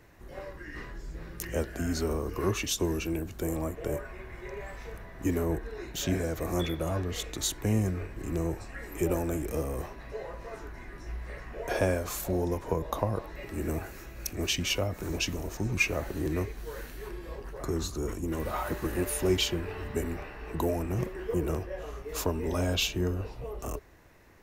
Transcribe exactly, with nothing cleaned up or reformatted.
at these uh, grocery stores and everything like that. You know, she have a hundred dollars to spend. You know, it only uh half full of her cart. You know, when she shopping, when she going food shopping. You know, because the you know the hyperinflation been going up. You know, from last year. Uh,